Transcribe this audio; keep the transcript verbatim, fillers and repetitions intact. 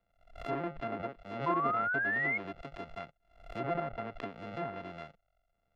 ஒளித்தீர ஒவ்வொருவராக வெளியே எடுத்து போட்டான். எதிரா பணத்தை என்று அறினார்.